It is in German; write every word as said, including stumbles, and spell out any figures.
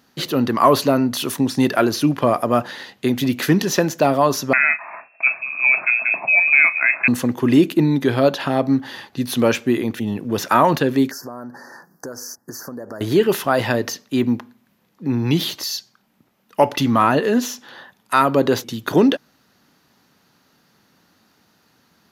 und im Ausland funktioniert alles super, aber irgendwie die Quintessenz daraus war, von KollegInnen gehört haben, die zum Beispiel irgendwie in den U S A unterwegs waren, dass es von der Barrierefreiheit eben nicht optimal ist, aber dass die Grund